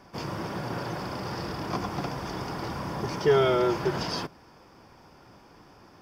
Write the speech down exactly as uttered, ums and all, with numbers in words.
Est-ce qu'il y a un petit...